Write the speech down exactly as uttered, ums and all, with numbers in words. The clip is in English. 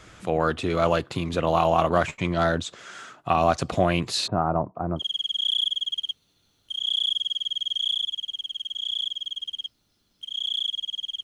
forward too. I like teams that allow a lot of rushing yards, uh, lots of points. Uh, I don't. I don't.